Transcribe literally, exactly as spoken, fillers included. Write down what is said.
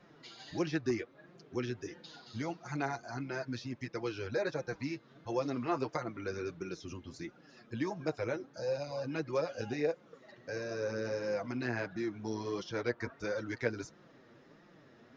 والجديه والجديه. اليوم احنا عندنا ماشيين في توجه لا رجعه فيه، هو انا مناضل فعلا بالسجون التونسيه. اليوم مثلا آه الندوه هذه آه عملناها بمشاركه الوكاله